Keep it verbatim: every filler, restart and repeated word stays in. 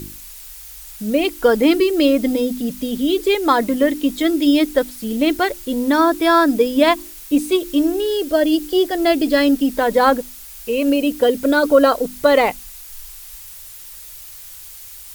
में कदें बी मेद नेईं कीती ही जे माड्यूलर किचन दियें तफसीलें पर इन्ना ध्यान देइयै इस्सी इन्नी बारीकी कन्नै डिजाइन कीता जाग। एह् मेरी कल्पना कोला उप्पर ऐ!